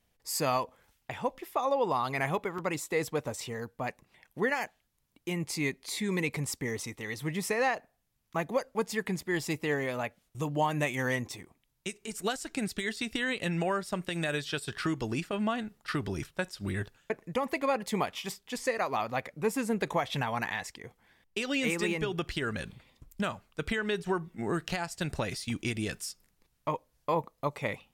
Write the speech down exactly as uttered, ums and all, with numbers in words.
So I hope you follow along, and I hope everybody stays with us here, but we're not into too many conspiracy theories. Would you say that? Like, what what's your conspiracy theory, like the one that you're into? It, it's less a conspiracy theory and more something that is just a true belief of mine. True belief. That's weird. But don't think about it too much. Just just say it out loud. Like, this isn't the question I want to ask you. Aliens Alien... didn't build the pyramid. No, the pyramids were, were cast in place, you idiots. Oh, oh, okay.